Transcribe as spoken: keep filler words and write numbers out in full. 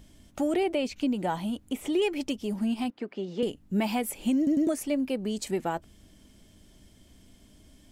पूरे देश की निगाहें इसलिए भी टिकी हुई हैं क्योंकि ये महज हिंदू मुस्लिम के बीच विवाद